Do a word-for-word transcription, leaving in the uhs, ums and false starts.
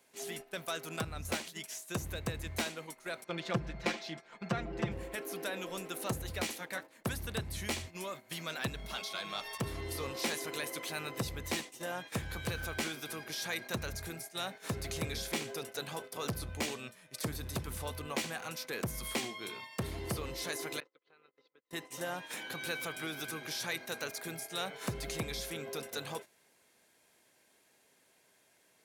Lieb, denn weil du dann am Sack liegst, ist der, der dir deine Hook rappt und nicht auf den Takt schiebt. Und dank dem hättest du deine Runde fast nicht ganz verkackt. Bist du der Typ nur, wie man eine Punchline macht. So ein Scheiß vergleichst du kleiner dich mit Hitler. Komplett verblödet und gescheitert als Künstler. Die Klinge schwingt und dein Haupt rollt zu Boden. Ich töte dich, bevor du noch mehr anstellst, du Vogel. So ein Scheiß vergleichst du kleiner dich mit Hitler. Komplett verblödet und gescheitert als Künstler. Die Klinge schwingt und dein Haupt